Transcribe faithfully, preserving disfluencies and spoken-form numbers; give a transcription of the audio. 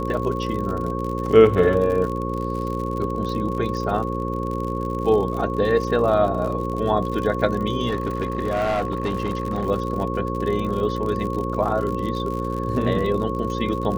ter a rotina, né? Uhum. É, eu consigo pensar, pô, até, sei lá, com o hábito de academia que foi criado, tem gente que não gosta de tomar pré-treino, eu sou um exemplo claro disso. Uhum. É, eu não consigo tomar